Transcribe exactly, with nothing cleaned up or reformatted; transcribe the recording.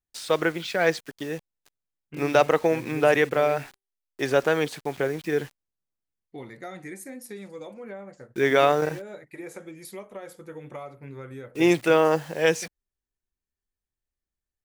sobra vinte reais, porque não dá pra, com... não daria pra, exatamente, você comprar ela inteira. Pô, legal, interessante isso aí, eu vou dar uma olhada, cara. Legal, eu né? Queria, queria saber disso lá atrás, pra ter comprado quando valia. Então, é...